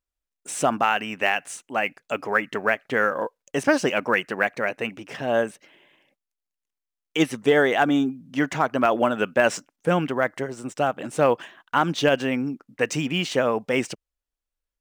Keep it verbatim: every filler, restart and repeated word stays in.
somebody that's like a great director, or especially a great director, I think, because it's very, I mean, you're talking about one of the best film directors and stuff. And so I'm judging the T V show based